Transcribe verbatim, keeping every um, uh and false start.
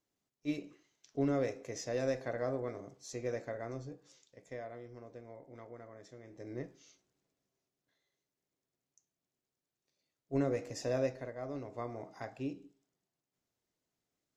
Y una vez que se haya descargado, bueno, sigue descargándose, es que ahora mismo no tengo una buena conexión a internet. Una vez que se haya descargado, nos vamos aquí